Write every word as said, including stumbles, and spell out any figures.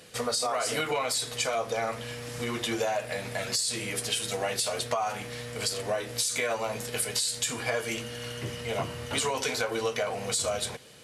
From a size right, you would want to sit the child down. We would do that and, and see if this was the right size body, if it's the right scale length, if it's too heavy. You know, these are all things that we look at when we're sizing.